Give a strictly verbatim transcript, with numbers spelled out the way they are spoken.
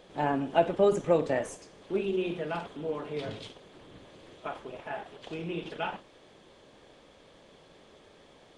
Um, I propose a protest. We need a lot more here what we have. We need a lot